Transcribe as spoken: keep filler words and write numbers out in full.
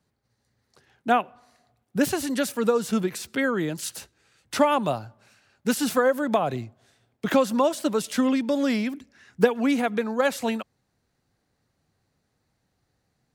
Now, this isn't just for those who've experienced trauma. This is for everybody, because most of us truly believed that we have been wrestling